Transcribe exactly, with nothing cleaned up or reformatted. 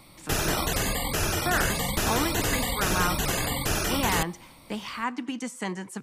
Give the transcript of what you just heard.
fulfilled. First, only the priests were allowed to, and they had to be descendants of